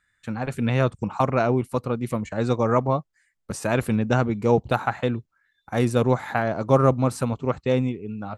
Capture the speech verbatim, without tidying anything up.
عشان عارف ان هي هتكون حر قوي الفترة دي، فمش عايز اجربها. بس عارف ان دهب الجو بتاعها حلو. عايز اروح اجرب مرسى مطروح تاني، لان